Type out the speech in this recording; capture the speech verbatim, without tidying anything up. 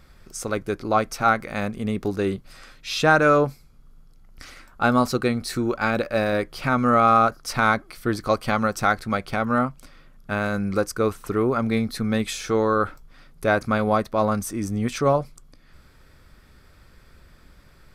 select the light tag and enable the shadow. I'm also going to add a camera tag, physical camera tag to my camera, and let's go through. I'm going to make sure that my white balance is neutral.